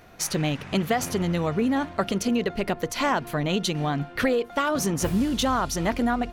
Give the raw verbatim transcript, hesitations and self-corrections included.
to make. Invest in a new arena or continue to pick up the tab for an aging one. Create thousands of new jobs and economic